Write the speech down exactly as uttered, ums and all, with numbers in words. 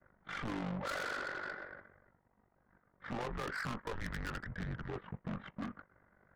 So, so I'm not sure if I'm even going to continue to mess with this, but